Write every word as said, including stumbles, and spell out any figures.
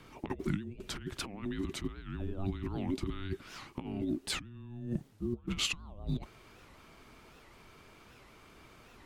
and you will take time either today or later on today um, to register.